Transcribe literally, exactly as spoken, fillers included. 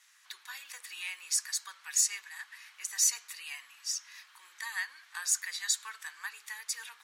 El topall de triennis que es pot percebre és de set triennis, comptant els que ja es porten meritats i reconeguts.